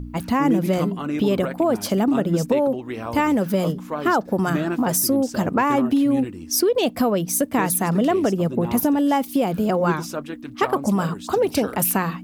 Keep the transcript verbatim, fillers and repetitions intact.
a ta Novel fiye da kowace lambar yabo ta Novel. Ha kuma masu karɓa biyu su ne kawai suka samu lambar yabo ta zaman lafiya da yawa. Haka kuma kwamitin ƙasa